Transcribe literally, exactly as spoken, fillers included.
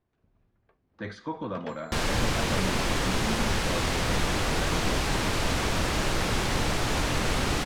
Texcoco de Mora.